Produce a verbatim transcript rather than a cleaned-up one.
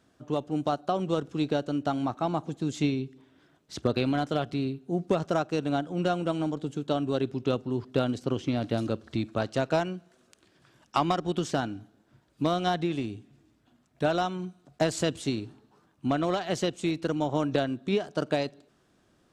dua puluh empat tahun dua ribu tiga tentang Mahkamah Konstitusi sebagaimana telah diubah terakhir dengan Undang-Undang Nomor tujuh Tahun dua ribu dua puluh dan seterusnya dianggap dibacakan. Amar putusan mengadili dalam eksepsi, menolak eksepsi termohon dan pihak terkait